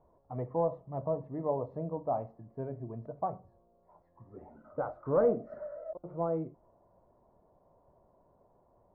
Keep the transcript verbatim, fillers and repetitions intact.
I may force my opponent to re-roll a single dice to determine who wins the fight. That's great. That's great. If my